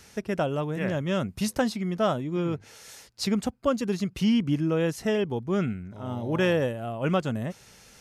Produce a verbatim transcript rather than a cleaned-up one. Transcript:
선택해달라고 했냐면 예. 비슷한 식입니다. 이거 음. 지금 첫 번째 들으신 비 밀러의 새 앨범은 어. 어, 올해 어, 얼마 전에